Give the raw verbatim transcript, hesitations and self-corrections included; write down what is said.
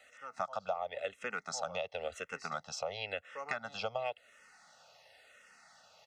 فقبل عام ألف وتسعمائة وستة وتسعين كانت جماعة